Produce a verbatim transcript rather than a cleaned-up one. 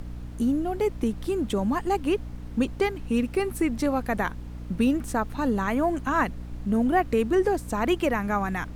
ᱤᱧ ᱱᱚᱸᱰᱮ ᱛᱤᱠᱤᱱ ᱡᱚᱢᱟᱜ ᱞᱟᱹᱜᱤᱫ ᱢᱤᱫᱴᱟᱝ ᱦᱤᱨᱠᱟᱹᱧ ᱥᱤᱨᱡᱟᱹᱣ ᱟᱠᱟᱫᱟ ᱾ ᱵᱤᱱᱼᱥᱟᱯᱷᱟ ᱞᱟᱭᱚᱝ ᱟᱨ ᱱᱳᱝᱨᱟ ᱴᱮᱵᱤᱞ ᱫᱚ ᱥᱟᱹᱨᱤᱜᱮ ᱨᱟᱸᱜᱟᱣᱟᱱᱟᱜ ᱾